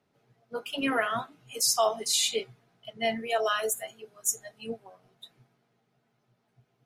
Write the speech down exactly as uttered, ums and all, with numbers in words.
Looking around, he saw his ship and then realized that he was in a new world.